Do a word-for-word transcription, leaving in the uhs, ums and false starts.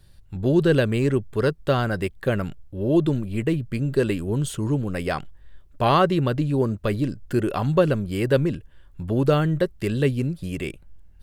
பூதல மேருப் புறத்தான தெக்கணம் ஓதும் இடை பிங்கலை ஒண்சுழுமுனையாம் பாதி மதியோன் பயில் திரு அம்பலம் ஏதமில் பூதாண்டத் தெல்லையின் ஈறே.